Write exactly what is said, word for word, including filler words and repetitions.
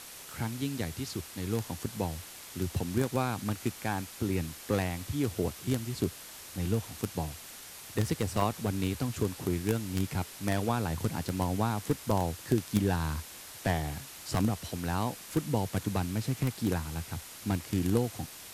ครั้งยิ่งใหญ่ที่สุดในโลกของฟุตบอลหรือผมเรียกว่ามันคือการเปลี่ยนแปลงที่โหดเหี้ยมที่สุดในโลกของฟุตบอลเดอะ Secret Sauce วันนี้ต้องชวนคุยเรื่องนี้ครับแม้ว่าหลายคนอาจจะมองว่าฟุตบอลคือกีฬาแต่สำหรับผมแล้วฟุตบอลปัจจุบันไม่ใช่แค่กีฬาแล้วครับมันคือโลกของ